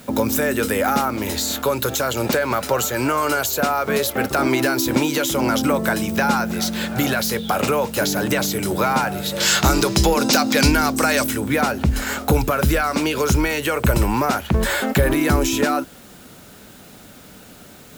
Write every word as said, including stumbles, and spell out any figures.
O concello de Ames, conto chas nun tema por se non as sabes. Bertamírán, Semillas son as localidades, vilas e parroquias, aldeas e lugares. Ando por Tapia na praia fluvial, cun par de amigos mellor que no mar. Quería un xeado